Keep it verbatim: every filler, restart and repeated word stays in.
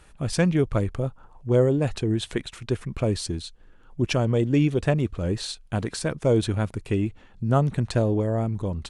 I send you a paper where a letter is fixed for different places, which I may leave at any place, and except those who have the key, none can tell where I am gone to.